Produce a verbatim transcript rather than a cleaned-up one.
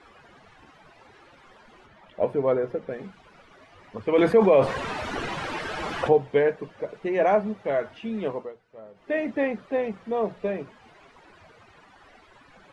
Alceu Valença tem. Alceu Valença eu gosto. Roberto Carlos. Tem Erasmo Carlos. Tinha Roberto Carlos. Tem, tem, tem. Não, tem.